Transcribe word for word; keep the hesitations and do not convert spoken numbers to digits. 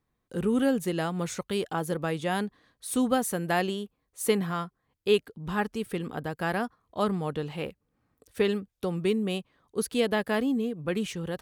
rural ضلع مشرقی آذربائیجان صوبہ سندا لی سنہا ایک بھارتی فلم اداکارہ اور ماڈل ہے فلم تم بن میں اس کی اداکاری نے بڑی شہرت